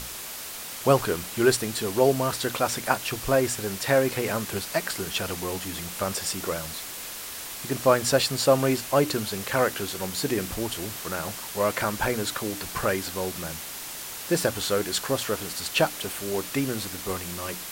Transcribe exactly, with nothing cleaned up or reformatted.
Welcome, you're listening to a Rolemaster Classic actual play set in Terry K. Anther's excellent Shadow World using Fantasy Grounds. You can find session summaries, items and characters on Obsidian Portal, for now, where our campaign is called The Praise of Old Men. This episode is cross-referenced as Chapter four, Demons of the Burning Night,